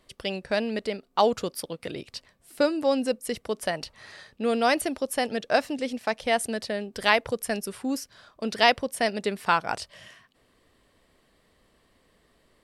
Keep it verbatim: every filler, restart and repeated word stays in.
bringen können, mit dem Auto zurückgelegt. fünfundsiebzig Prozent. Nur neunzehn Prozent mit öffentlichen Verkehrsmitteln, drei Prozent zu Fuß und drei Prozent mit dem Fahrrad.